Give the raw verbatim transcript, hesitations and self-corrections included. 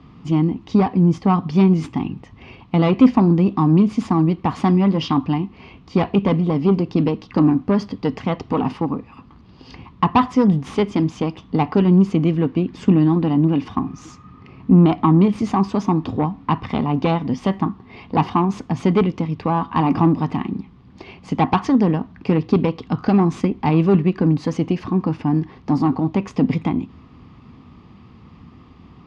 qui a une histoire bien distincte. Elle a été fondée en mille six cent huit par Samuel de Champlain, qui a établi la ville de Québec comme un poste de traite pour la fourrure. À partir du dix-septième siècle, la colonie s'est développée sous le nom de la Nouvelle-France. Mais en mille six cent soixante-trois, après la guerre de Sept Ans, la France a cédé le territoire à la Grande-Bretagne. C'est à partir de là que le Québec a commencé à évoluer comme une société francophone dans un contexte britannique.